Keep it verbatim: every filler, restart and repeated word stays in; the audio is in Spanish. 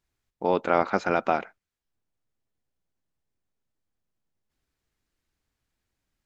¿O trabajas a la par?